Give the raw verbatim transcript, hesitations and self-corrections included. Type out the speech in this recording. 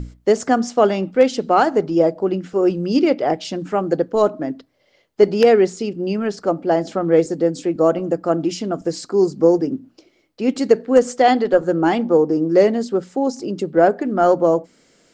This comes following pressure by the D A calling for immediate action from the department. The D A received numerous complaints from residents regarding the condition of the school's building. Due to the poor standard of the main building, learners were forced into broken mobile